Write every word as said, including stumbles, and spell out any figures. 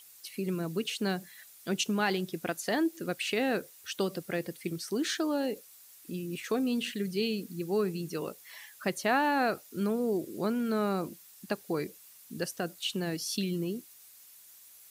фильмы обычно очень маленький процент вообще что-то про этот фильм слышала, и еще меньше людей его видела. Хотя, ну, он такой достаточно сильный,